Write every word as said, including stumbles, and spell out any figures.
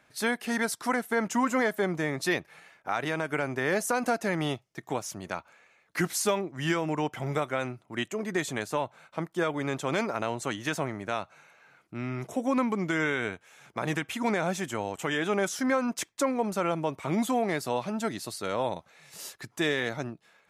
케이비에스 쿨 에프엠 조우종 에프엠 대행진 아리아나 그란데의 산타 텔미 듣고 왔습니다. 급성 위염으로 병가간 우리 쫑디 대신해서 함께하고 있는 저는 아나운서 이재성입니다. 음, 코 고는 분들 많이들 피곤해 하시죠. 저 예전에 수면 측정 검사를 한번 방송에서 한 적이 있었어요. 그때 한